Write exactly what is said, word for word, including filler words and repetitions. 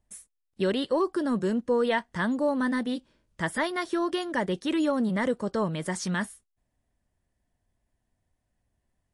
より多くの文法や単語を学び、多彩な表現ができるようになることを目指します。